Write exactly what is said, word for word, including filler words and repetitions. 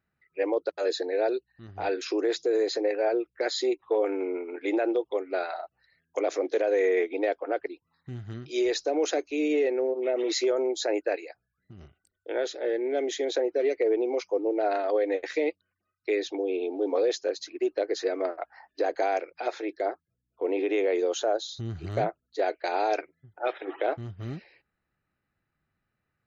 remota de Senegal, uh-huh. al sureste de Senegal, casi con lindando con la con la frontera de Guinea-Conakry. Uh-huh. Y estamos aquí en una misión sanitaria. Uh-huh. En una misión sanitaria que venimos con una O N G que es muy muy modesta, es chiquitita, que se llama Yacar África, con Y y dos As, uh-huh. y K, Yacar África. Uh-huh.